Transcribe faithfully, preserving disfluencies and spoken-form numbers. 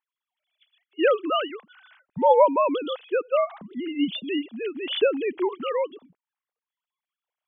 Я знаю, мова мамина свята, і вічний незміщений дух народу.